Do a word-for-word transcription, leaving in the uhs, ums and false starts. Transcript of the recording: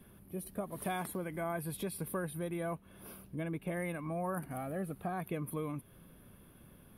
Just a couple tasks with it, guys. It's just the first video. I'm going to be carrying it more. Uh, there's a pack influence.